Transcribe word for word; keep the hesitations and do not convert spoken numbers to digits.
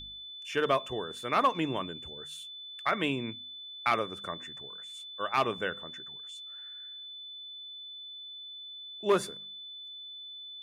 shit about tourists. And I don't mean London tourists. I mean out of this country tourists or out of their country tourists. Listen,